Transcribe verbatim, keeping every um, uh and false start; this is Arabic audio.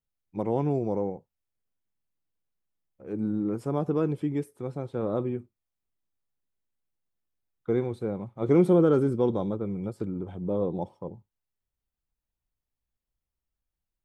مروان ومروان. ال- سمعت بقى ان في جيست مثلا شبه ابيو. كريم اسامه، آه، كريم اسامه ده لذيذ برضه، عامه من الناس اللي بحبها مؤخرا.